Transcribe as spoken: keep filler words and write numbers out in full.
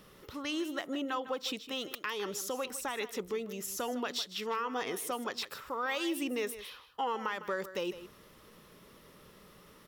Please let me know what you think. I am so excited to bring you so much drama and so much craziness on my birthday.